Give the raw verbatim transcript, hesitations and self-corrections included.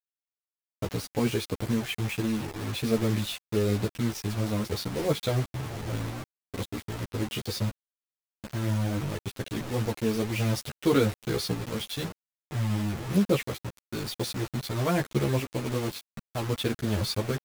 na to spojrzeć, to pewnie byśmy musieli się zagłębić w definicje związane z osobowością. Po prostu byśmy powiedzieć, że to są jakieś takie głębokie zaburzenia struktury tej osobowości. No i też właśnie sposób funkcjonowania, które może powodować albo cierpienie osoby,